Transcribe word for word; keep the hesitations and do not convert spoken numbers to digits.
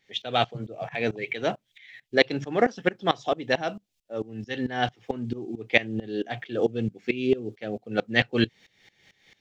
مش تبع فندق أو حاجة زي كده، لكن في مرّة سافرت مع أصحابي دهب آآ ونزلنا في فندق وكان الأكل open buffet وك وكنا بناكل